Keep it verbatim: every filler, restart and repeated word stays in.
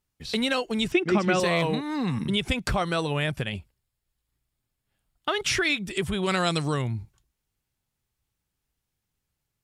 And, you know, when you think Makes Carmelo, say, hmm. when you think Carmelo Anthony, I'm intrigued if we went around the room.